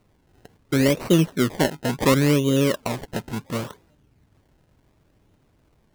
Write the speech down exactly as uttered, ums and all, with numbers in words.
Elections reflect the general will of the people.